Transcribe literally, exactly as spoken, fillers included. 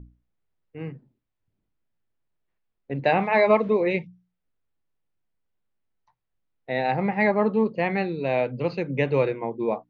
مم. انت اهم حاجه برضو ايه؟ آه، اهم حاجه برضو تعمل آه، دراسه جدوى للموضوع.